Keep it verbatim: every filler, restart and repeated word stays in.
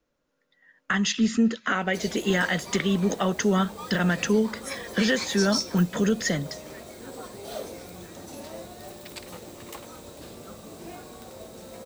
Anschließend arbeitete er als Drehbuchautor, Dramaturg, Regisseur und Produzent.